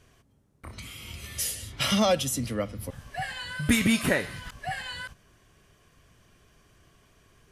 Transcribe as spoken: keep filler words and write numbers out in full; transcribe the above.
I just interrupted for B B K.